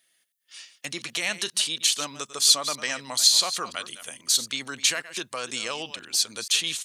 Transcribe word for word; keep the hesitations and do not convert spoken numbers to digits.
And he began to teach them that the Son of Man must suffer many things and be rejected by the elders and the chief